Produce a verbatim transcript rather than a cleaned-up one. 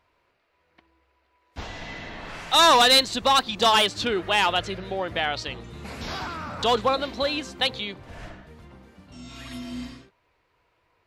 Oh, and then Tsubaki dies too. Wow, that's even more embarrassing. Dodge one of them, please. Thank you.